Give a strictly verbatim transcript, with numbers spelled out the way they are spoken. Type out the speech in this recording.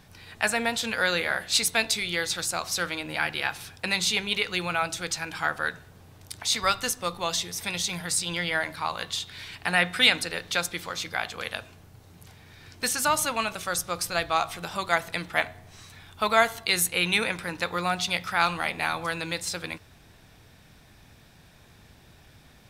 As I mentioned earlier, she spent two years herself serving in the I D F, and then she immediately went on to attend Harvard. She wrote this book while she was finishing her senior year in college, and I preempted it just before she graduated. This is also one of the first books that I bought for the Hogarth imprint. Hogarth is a new imprint that we're launching at Crown right now. We're in the midst of an